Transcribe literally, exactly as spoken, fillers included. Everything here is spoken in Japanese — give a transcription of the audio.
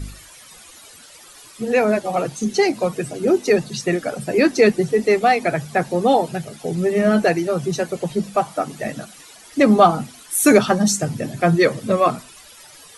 でもなんかほら、ちっちゃい子ってさ、よちよちしてるからさ、よちよちしてて前から来た子の、なんかこう胸のあたりの T シャツをこう引っ張ったみたいな。でもまあ、すぐ離したみたいな感じよ。まあ